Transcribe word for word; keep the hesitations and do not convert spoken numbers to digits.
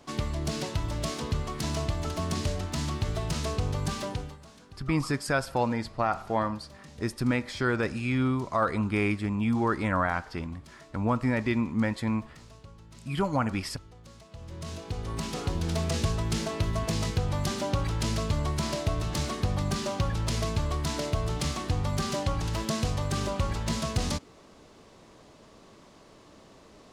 To being successful on these platforms is to make sure that you are engaged and you are interacting. And one thing I didn't mention, you don't want to be